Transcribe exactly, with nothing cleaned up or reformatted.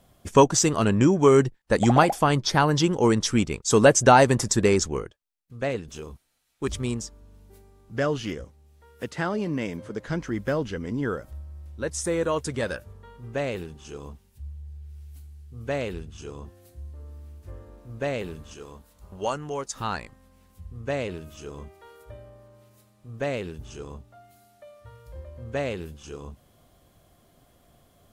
focusing on a new word that you might find challenging or intriguing. So let's dive into today's word. Belgio, which means Belgio, Italian name for the country Belgium in Europe. Let's say it all together. Belgio. Belgio. Belgio. One more time. Belgio. Belgio. Belgio.